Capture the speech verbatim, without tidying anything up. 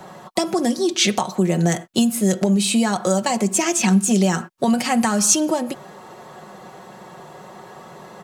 但不能一直保护人们，因此我们需要额外的加强剂量。我们看到新冠病